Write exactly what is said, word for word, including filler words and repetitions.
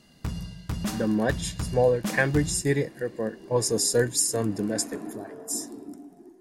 The much smaller Cambridge City Airport also serves some domestic flights.